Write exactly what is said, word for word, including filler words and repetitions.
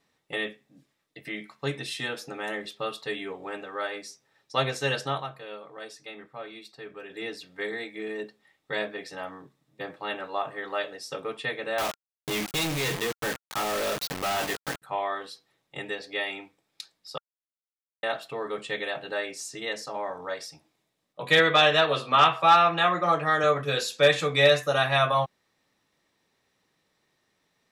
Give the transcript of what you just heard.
And if if you complete the shifts in the manner you're supposed to, you'll win the race. So like I said, it's not like a racing game you're probably used to, but it is very good graphics, and I've been playing it a lot here lately, so go check it out. You can get different power-ups and buy different cars in this game. So App Store, go check it out today, C S R Racing. Okay, everybody, that was my five. Now we're going to turn it over to a special guest that I have on.